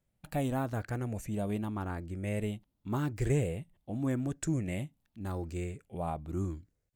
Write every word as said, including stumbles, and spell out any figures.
Ka irathaka na mũbira wĩna marangi merĩ ma grey, ũmwe mũtune na ũngĩ wa blue.